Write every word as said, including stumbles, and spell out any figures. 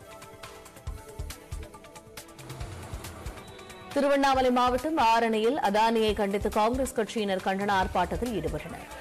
திருவண்ணாமலை மாவட்டம் ஆரணியில் அதானியை கண்டித்து காங்கிரஸ் கட்சியினர் கண்டன ஆர்ப்பாட்டத்தில் ஈடுபட்டனர்.